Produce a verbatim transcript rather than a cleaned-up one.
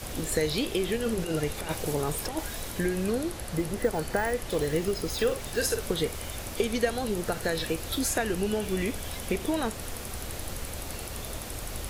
Il s'agit, et je ne vous donnerai pas pour l'instant, le nom des différentes pages sur les réseaux sociaux de ce projet. Évidemment, je vous partagerai tout ça le moment voulu, mais pour l'instant,